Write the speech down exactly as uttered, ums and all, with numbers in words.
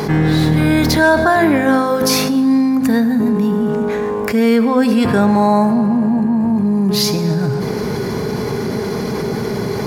是这般柔情的你，给我一个梦想。